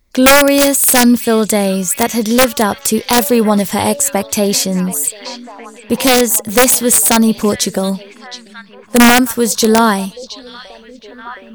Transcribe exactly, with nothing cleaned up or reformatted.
Glorious sun-filled days that had lived up to every one of her expectations. Because this was sunny Portugal. The month was July.